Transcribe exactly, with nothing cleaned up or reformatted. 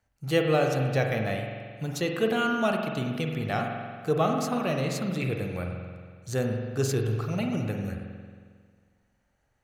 जेब्ला जों जागायनाय मोनसे गोदान मार्केटिं केम्पेइना गोबां सावरायनाय सोमजिहोदोंमोन, जों गोसो दुंखांनाय मोनदोंमोन।